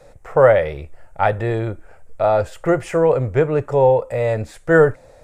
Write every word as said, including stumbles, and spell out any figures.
pray. I do uh, scriptural and biblical and spiritual